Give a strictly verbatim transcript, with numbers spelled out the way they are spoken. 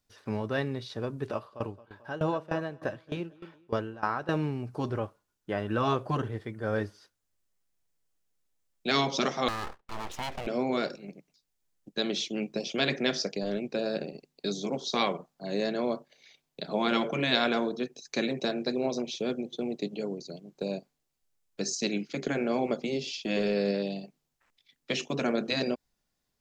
في موضوع إن الشباب بيتأخروا، هل هو فعلا تأخير ولا عدم قدرة؟ يعني اللي هو كره في الجواز. لا هو بصراحة أنا شايف إن هو أنت مش أنت مش مالك نفسك، يعني أنت الظروف صعبة، يعني هو هو لو كل لو جيت اتكلمت عن ده معظم الشباب نفسهم تتجوز، يعني أنت بس الفكرة إن هو مفيش آه، مفيش قدرة مادية إن هو